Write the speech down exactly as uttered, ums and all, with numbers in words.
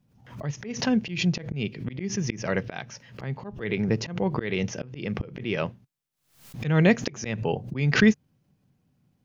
Our space-time fusion technique reduces these artifacts by incorporating the temporal gradients of the input video. In our next example, we increase